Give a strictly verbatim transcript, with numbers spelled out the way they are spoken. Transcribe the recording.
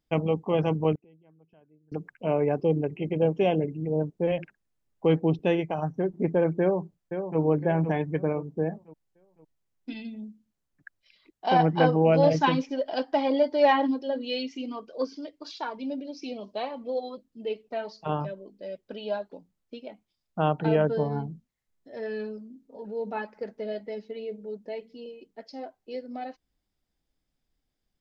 सब लोग को ऐसा बोलते हैं कि हम लोग शादी मतलब अ, या तो लड़के की तरफ से या लड़की की तरफ से। कोई पूछता है कि कहाँ से किस तरफ से हो, तो बोलते हैं हम साइंस की तरफ से हैं। हम्म अ, तो अ, मतलब वो वो वाला है कि साइंस के अ, पहले तो यार मतलब यही सीन होता है उसमें, उस शादी में भी जो सीन होता है वो देखता है उसको, हाँ क्या बोलते हैं, प्रिया को। ठीक है। हाँ प्रिया अब को हाँ। अ, वो बात करते रहते हैं, फिर ये बोलता है कि अच्छा ये तुम्हारा